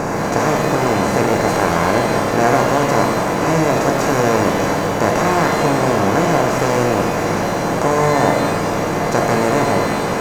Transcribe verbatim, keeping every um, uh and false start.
จะให้คุณเป็นเอกสารแล้วเราก็จะให้เงินชดเชยแต่ถ้าคุณหนึ่งไม่ยอมเซ็นก็จะเป็นในเรื่องของ